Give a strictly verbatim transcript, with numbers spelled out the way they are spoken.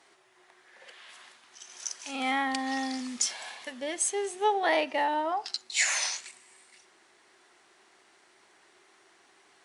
And this is the Lego.